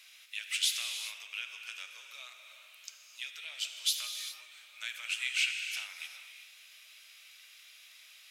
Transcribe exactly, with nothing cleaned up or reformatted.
Jak przystało na dobrego pedagoga, nie od razu postawił najważniejsze pytanie.